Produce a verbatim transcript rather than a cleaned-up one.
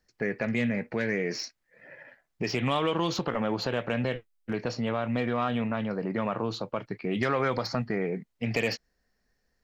Te- también eh, puedes decir, no hablo ruso, pero me gustaría aprender. Lo te hacen llevar medio año, un año del idioma ruso, aparte que yo lo veo bastante interesante.